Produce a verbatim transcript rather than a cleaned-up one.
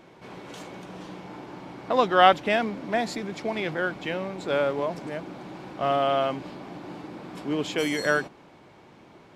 Hello, Garage Cam. May I see the twenty of Eric Jones? Uh, well, yeah. Um, we will show you Eric.